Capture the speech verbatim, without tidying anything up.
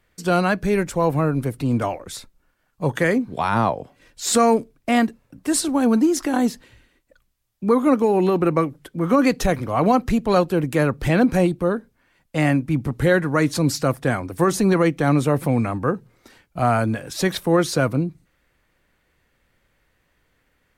done, I paid her twelve hundred fifteen dollars. Okay? Wow. So, and this is why when these guys, we're going to go a little bit about, we're going to get technical. I want people out there to get a pen and paper and be prepared to write some stuff down. The first thing they write down is our phone number, uh, six four seven